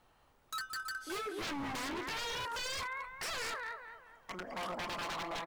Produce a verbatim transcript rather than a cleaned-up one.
You remember that?